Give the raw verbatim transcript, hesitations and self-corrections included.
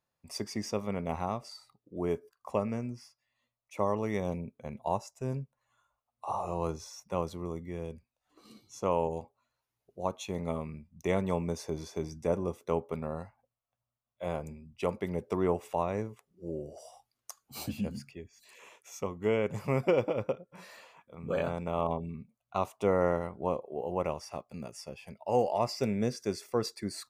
sixty-seven and a half with Clemens, Charlie, and, and Austin. Oh, that was that was really good. So watching um Daniel miss his, his deadlift opener and jumping to three oh five, oh, chef's kiss. So good. And But yeah, then um after what what else happened that session? Oh, Austin missed his first two